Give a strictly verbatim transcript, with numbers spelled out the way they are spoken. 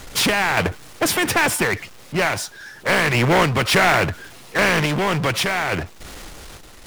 Chad. That's fantastic. Yes. Anyone but Chad. Anyone but Chad.